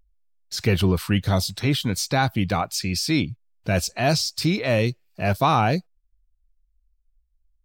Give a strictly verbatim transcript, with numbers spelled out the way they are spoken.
Schedule a free consultation at staffy dot c c. That's S T A F I